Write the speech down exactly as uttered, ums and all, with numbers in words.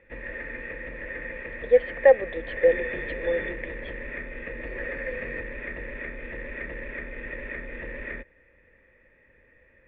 Я всегда буду тебя любить, мой любить.